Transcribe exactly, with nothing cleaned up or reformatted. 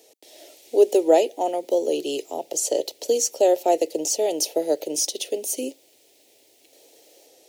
Would the Right Honourable Lady opposite please clarify the concerns for her constituency?